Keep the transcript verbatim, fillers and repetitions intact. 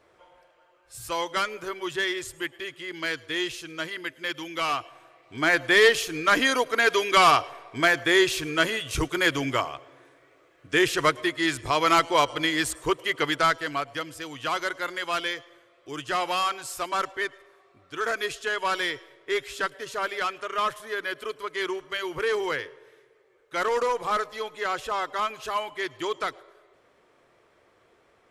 सौगंध मुझे इस मिट्टी की, मैं देश नहीं मिटने दूंगा, मैं देश नहीं रुकने दूंगा, मैं देश नहीं झुकने दूंगा। देशभक्ति की इस भावना को अपनी इस खुद की कविता के माध्यम से उजागर करने वाले ऊर्जावान, समर्पित, दृढ़ निश्चय वाले एक शक्तिशाली अंतर्राष्ट्रीय नेतृत्व के रूप में उभरे हुए करोड़ों भारतीयों की आशा आकांक्षाओं के द्योतक